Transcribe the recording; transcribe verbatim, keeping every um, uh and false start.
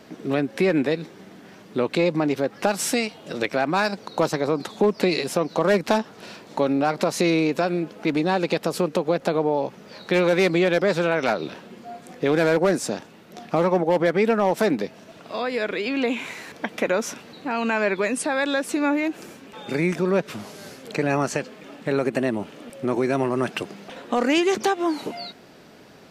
no entienden lo que es manifestarse, reclamar cosas que son justas y son correctas, con actos así tan criminales que este asunto cuesta como, creo que diez millones de pesos en arreglarla. Es una vergüenza. Ahora como Copiapino nos ofende. ¡Ay, horrible! Asqueroso. Es una vergüenza verlo así más bien. Ridículo es, ¿qué le vamos a hacer? Es lo que tenemos, no cuidamos lo nuestro. Horrible está, pues.